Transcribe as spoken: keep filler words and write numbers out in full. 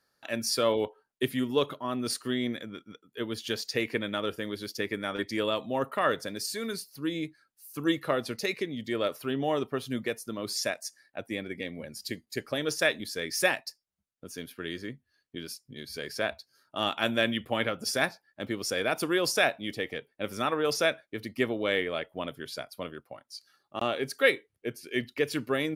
And so if you look on the screen, it was just taken. Another thing was just taken. Now they deal out more cards. And as soon as three three cards are taken, you deal out three more. The person who gets the most sets at the end of the game wins. To, to claim a set, you say set. That seems pretty easy. You just you say set. Uh, and then you point out the set, and people say, that's a real set, and you take it. And if it's not a real set, you have to give away like one of your sets, one of your points. Uh, it's great. It's It gets your brain